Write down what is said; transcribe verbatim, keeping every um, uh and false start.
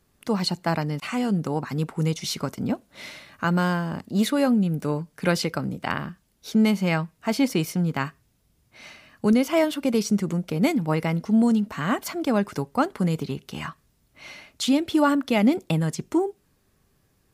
또 하셨다라는 사연도 많이 보내주시거든요. 아마 이소영 님도 그러실 겁니다. 힘내세요. 하실 수 있습니다. 오늘 사연 소개되신 두 분께는 월간 굿모닝 팝 삼 개월 구독권 보내드릴게요. 지엠피와 함께하는 에너지 뿜!